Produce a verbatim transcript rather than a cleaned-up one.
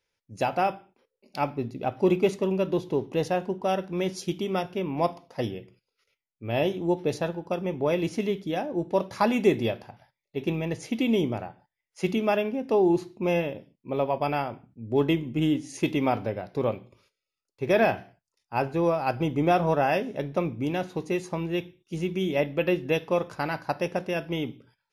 ज़्यादा आप आपको रिक्वेस्ट करूँगा दोस्तों, प्रेशर कुकर में सीटी मार के मत खाइए। मैं वो प्रेशर कुकर में बॉयल इसीलिए किया, ऊपर थाली दे दिया था, लेकिन मैंने सीटी नहीं मारा। सीटी मारेंगे तो उसमें मतलब अपना बॉडी भी सीटी मार देगा तुरंत, ठीक है ना। आज जो आदमी बीमार हो रहा है, एकदम बिना सोचे समझे किसी भी एडवर्टाइज देखकर खाना खाते खाते आदमी